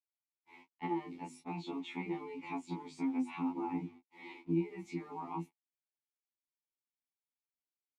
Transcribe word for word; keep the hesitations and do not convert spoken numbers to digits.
and a special trade-only customer service hotline. New this year, we're also